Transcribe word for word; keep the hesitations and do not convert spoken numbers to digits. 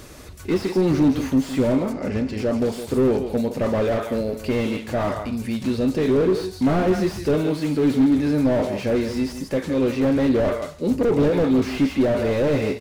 Esse conjunto funciona, a gente já mostrou como trabalhar com o Q M K em vídeos anteriores, mas estamos em dois mil e dezenove, já existe tecnologia melhor. Um problema do chip A V R